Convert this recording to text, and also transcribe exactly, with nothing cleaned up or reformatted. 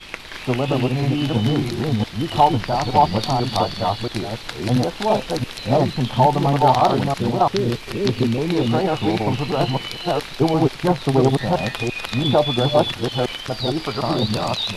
deliver within the community. You call the shots off the time podcast with you. And guess what? Now you can call them under hard enough to well. If you made your trainer free from progressive, it was just the way it was said. You tell progressive to pay for driving.